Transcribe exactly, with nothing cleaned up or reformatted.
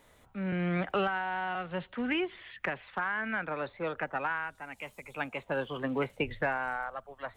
Mm, els estudis que es fan en relació al català, tant aquesta que és l'enquesta d'usos lingüístics de la població